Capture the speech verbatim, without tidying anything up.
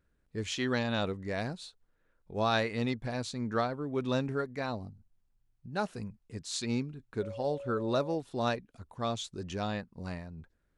If she ran out of gas, why, any passing driver would lend her a gallon. Nothing, it seemed, could halt her level flight across the giant land.